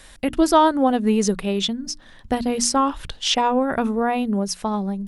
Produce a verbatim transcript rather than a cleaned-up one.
It was on one of these occasions that a soft shower of rain was falling,